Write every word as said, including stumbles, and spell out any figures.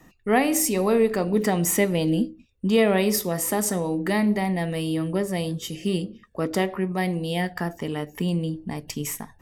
Rais Yoweri Kaguta Museveni ndiye rais wa sasa wa Uganda na ameiongoza nchi hii kwa takriban miaka thelathini na tisa.